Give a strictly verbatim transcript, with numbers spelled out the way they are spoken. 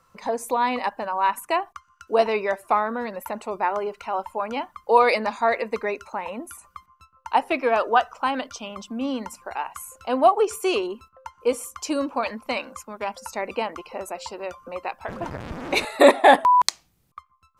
coastline up in Alaska, whether you're a farmer in the Central Valley of California or in the heart of the Great Plains, I figure out what climate change means for us. And what we see is two important things. We're going to have to start again because I should have made that part quicker.